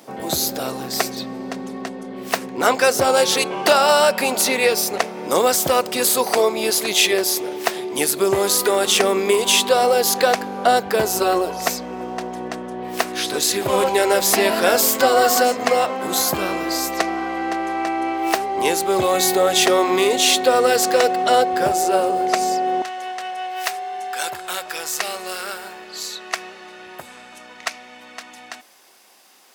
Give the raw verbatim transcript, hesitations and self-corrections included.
усталость. Нам казалось жить так интересно, но в остатке сухом, если честно, не сбылось то, о чем мечталось, как оказалось, что сегодня на всех осталась одна усталость. Не сбылось то, о чем мечталось, как оказалось, как оказалось.